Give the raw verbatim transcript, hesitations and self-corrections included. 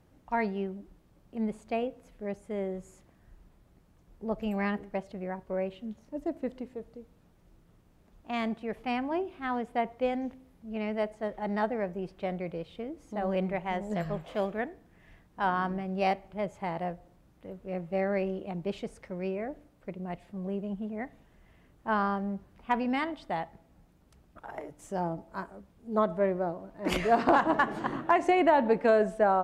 are you in the States versus looking around at the rest of your operations? I'd say fifty fifty. And your family, how has that been? You know, that's a, another of these gendered issues. So mm-hmm. Indra has several children, um, and yet has had a, a, a very ambitious career, pretty much from leaving here. Um, how have you managed that? It's uh, uh, not very well. And uh, I say that because uh,